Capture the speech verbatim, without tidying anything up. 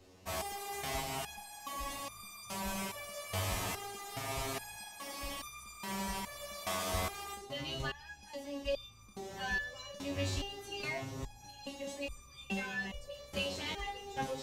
The new lab has been getting uh, a lot of new machines here. We just recently got a tube station.